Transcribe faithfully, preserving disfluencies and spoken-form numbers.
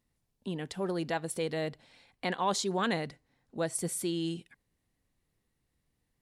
you know, totally devastated. And all she wanted was to see